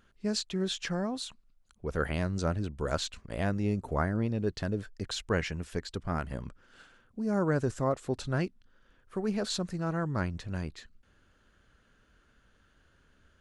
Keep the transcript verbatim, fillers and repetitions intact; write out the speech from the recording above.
"Yes, dearest Charles?" With her hands on his breast, and the inquiring and attentive expression fixed upon him. "We are rather thoughtful tonight, for we have something on our mind tonight."